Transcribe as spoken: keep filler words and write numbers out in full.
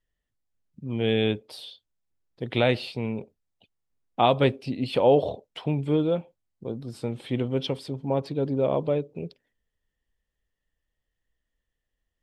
mit der gleichen Arbeit, die ich auch tun würde, weil das sind viele Wirtschaftsinformatiker, die da arbeiten.